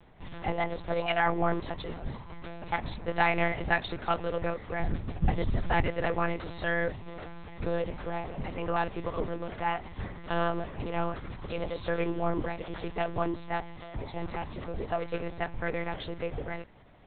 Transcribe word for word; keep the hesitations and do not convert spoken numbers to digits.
and then just putting in our warm touches. The fact that the diner is actually called Little Goat Grill. I just decided that I wanted to serve good bread. I think a lot of people overlook that. Um, you know, even just serving warm bread, if you take that one step, it's fantastic. But we thought we'd take it a step further and actually bake the bread.